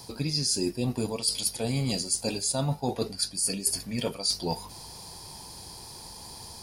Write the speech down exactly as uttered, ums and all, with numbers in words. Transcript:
кризиса и темпы его распространения застали самых опытных специалистов мира врасплох.